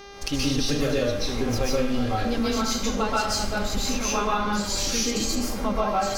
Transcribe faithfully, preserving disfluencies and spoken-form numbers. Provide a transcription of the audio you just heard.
Kim się podzielić tym swoimi... Nie ma się czupać, tam się przełamać, przyjść i spróbować.